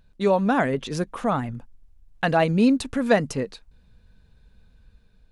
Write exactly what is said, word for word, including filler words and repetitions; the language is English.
Your marriage is a crime, and I mean to prevent it.